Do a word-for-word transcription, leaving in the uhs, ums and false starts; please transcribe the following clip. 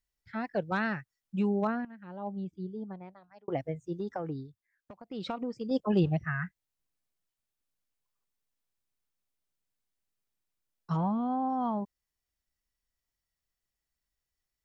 ถ้าเกิดว่ายูว่างนะคะเรามีซีรีส์มาแนะนำให้ดูแหละเป็นซีรีส์เกาหลีปกติชอบดูซีรีส์เกาหลีไหมคะอ๋อ